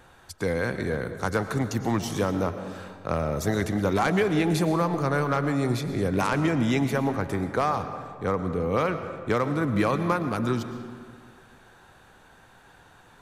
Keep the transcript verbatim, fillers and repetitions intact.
때 예, 가장 큰 기쁨을 주지 않나 아, 생각이 듭니다. 라면 이행시 오늘 한번 가나요? 라면 이행시? 예, 라면 이행시 한번 갈 테니까 여러분들 여러분들은 면만 만들어 주